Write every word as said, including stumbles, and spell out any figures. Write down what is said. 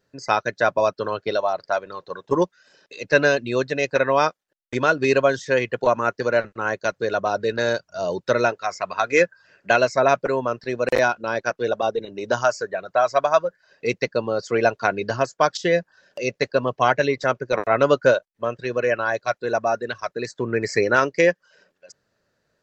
සාකච්ඡා පවත්වනවා කියලා වාර්තා වෙනවා තොරතුරු. එතන නියෝජනය කරනවා විමල් වීරවංශ හිටපු අමාත්‍යවරයා නායකත්වය ලබා දෙන උත්තර ලංකා සභාවය, ඩාලා සලාපෙරුම මන්ත්‍රීවරයා නායකත්වය ලබා දෙන නිදහස් ජනතා සභාව, ඒත් එක්කම ශ්‍රී ලංකා නිදහස් පක්ෂය, ඒත් එක්කම පාටලී චාම්පික රණවක මන්ත්‍රීවරයා නායකත්වය ලබා දෙන හතළිස් තුන් වෙනි සේනාංකය,